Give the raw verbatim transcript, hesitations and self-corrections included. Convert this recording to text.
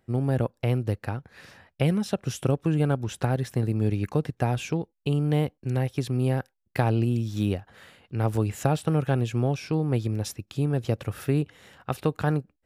νούμερο έντεκα. Ένας από τους τρόπους για να μπουστάρεις την δημιουργικότητά σου είναι να έχεις μια καλή υγεία. Να βοηθάς τον οργανισμό σου με γυμναστική, με διατροφή. Αυτό κάνει